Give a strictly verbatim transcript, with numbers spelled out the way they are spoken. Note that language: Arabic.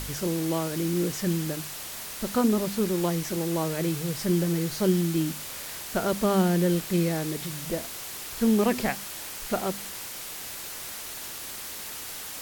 صلى الله عليه وسلم، فقام رسول الله صلى الله عليه وسلم يصلي فأطال القيام جدا، ثم ركع فأطال